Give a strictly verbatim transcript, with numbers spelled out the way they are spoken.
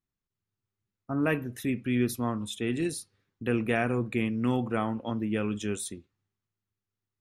Unlike the three previous mountain stages, Delgado gained no ground on the yellow jersey.